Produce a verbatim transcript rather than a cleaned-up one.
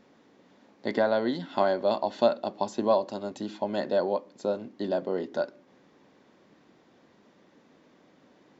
the gallery however offered a possible alternative format that wasn't elaborated